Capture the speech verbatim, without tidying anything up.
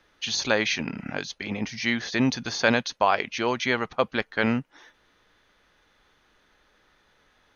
legislation has been introduced into the Senate by Georgia Republican